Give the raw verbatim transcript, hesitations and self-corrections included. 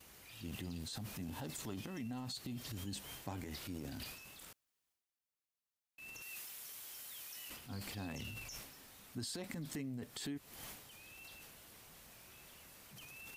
You're doing something hopefully very nasty to this bugger here. Okay. The second thing that two